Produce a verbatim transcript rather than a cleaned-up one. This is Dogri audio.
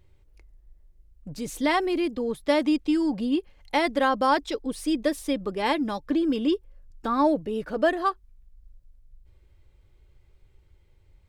जिसलै मेरे दोस्तै दी धीऊ गी हैदराबाद च उस्सी दस्से बगैर नौकरी मिली तां ओह् बेखबर हा।